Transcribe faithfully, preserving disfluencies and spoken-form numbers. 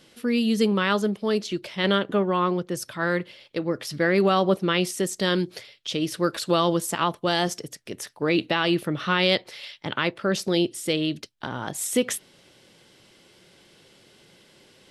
free using miles and points. You cannot go wrong with this card. It works very well with my system. Chase works well with Southwest. It's, it's great value from Hyatt. And I personally saved uh, six